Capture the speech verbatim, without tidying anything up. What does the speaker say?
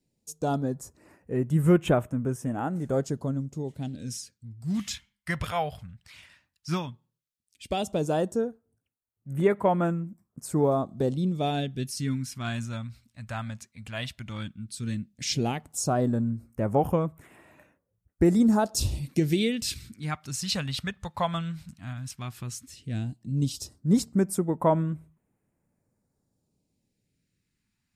damit äh, die Wirtschaft ein bisschen an. Die deutsche Konjunktur kann es gut gebrauchen. So, Spaß beiseite. Wir kommen zur Berlin-Wahl, beziehungsweise damit gleichbedeutend zu den Schlagzeilen der Woche. Berlin hat gewählt, ihr habt es sicherlich mitbekommen, äh, es war fast ja nicht, nicht mitzubekommen.